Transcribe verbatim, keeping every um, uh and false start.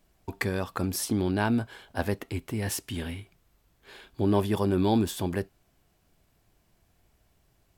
Mon cœur, comme si mon âme avait été aspirée. Mon environnement me semblait